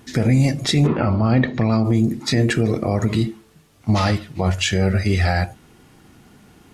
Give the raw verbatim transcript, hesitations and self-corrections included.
Experiencing a mind-blowing sensual orgy, Mike was sure he had.